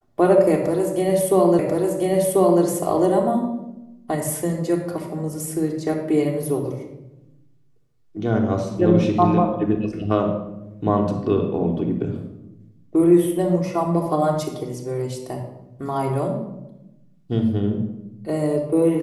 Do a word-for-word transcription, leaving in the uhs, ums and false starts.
Baraka yaparız. Gene su alır yaparız. Gene su alırsa alır ama hani sığınacak kafamızı sığacak bir yerimiz olur. Yani aslında bu Böyle şekilde muşamba, böyle biraz daha mantıklı oldu gibi. böyle üstüne muşamba falan çekeriz böyle işte. Naylon. Hı hı. Ee, böyle